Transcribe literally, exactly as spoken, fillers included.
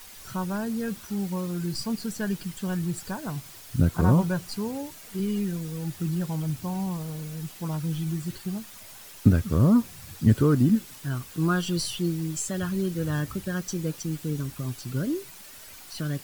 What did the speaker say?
travaille pour euh, le Centre social et culturel d'Escales, à la Roberto, et euh, on peut dire en même temps euh, pour la Régie des écrivains. D'accord. Et toi, Odile? Alors, moi, je suis salariée de la coopérative d'activité et d'emploi Antigone, sur la